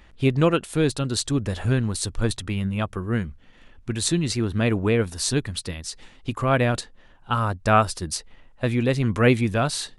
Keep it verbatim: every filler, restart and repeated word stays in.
He had not at first understood that Hearn was supposed to be in the upper room, but as soon as he was made aware of the circumstance, he cried out, "Ah, dastards, have you let him brave you thus?